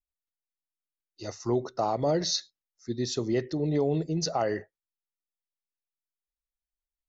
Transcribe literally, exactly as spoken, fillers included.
Er flog damals für die Sowjetunion ins All.